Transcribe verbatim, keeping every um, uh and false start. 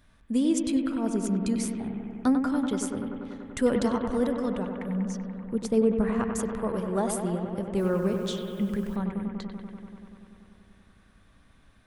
These two causes induce them, unconsciously, to adopt political doctrines which they would perhaps support with less zeal if they were rich and preponderant.